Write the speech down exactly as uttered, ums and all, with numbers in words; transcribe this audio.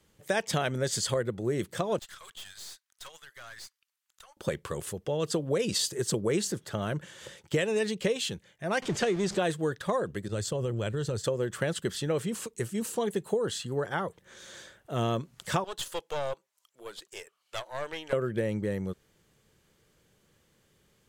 At that time, and this is hard to believe, college coaches told their guys, don't play pro football. It's a waste. It's a waste of time. Get an education. And I can tell you these guys worked hard because I saw their letters. I saw their transcripts. You know, if you if you flunked the course, you were out. Um, college football was it. The Army Notre Dame game was